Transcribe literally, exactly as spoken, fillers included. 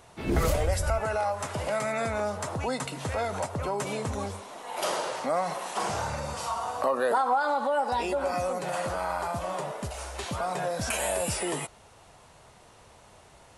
Él está pelado. No, no, no, no. Wiki, Pepa, Joe Nico. No. Ok. Vamos, vamos por otra. ¿Y para dónde vamos? ¿Dónde se sí?